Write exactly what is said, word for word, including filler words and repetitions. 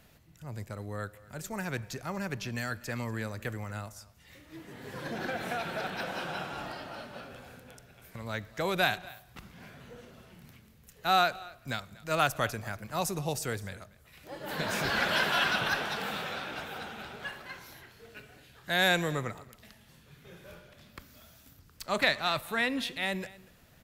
I don't think that'll work. I just want to have a, I want to have a generic demo reel like everyone else. And I'm like, go with that. Uh, no, the last part didn't happen. Also, the whole story's made up. And we're moving on. Okay, uh, Fringe and